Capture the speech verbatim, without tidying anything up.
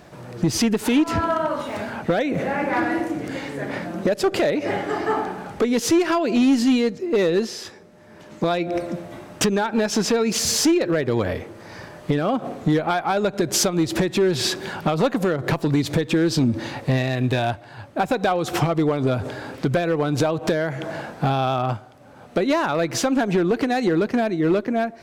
You see the feet? Oh, okay. Right? Yeah, I got it. That's okay. But you see how easy it is, like, to not necessarily see it right away. You know, yeah, I, I looked at some of these pictures. I was looking for a couple of these pictures, and and uh, I thought that was probably one of the, the better ones out there. Uh, but yeah, like sometimes you're looking at it, you're looking at it, you're looking at it,